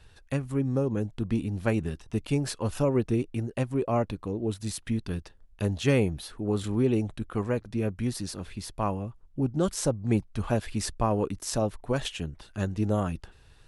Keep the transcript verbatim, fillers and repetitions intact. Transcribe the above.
every moment to be invaded. The king's authority in every article was disputed, and James, who was willing to correct the abuses of his power, would not submit to have his power itself questioned and denied.